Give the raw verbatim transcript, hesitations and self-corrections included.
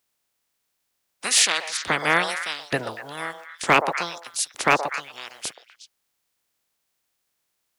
This shark is primarily found in the warm, tropical, and subtropical waters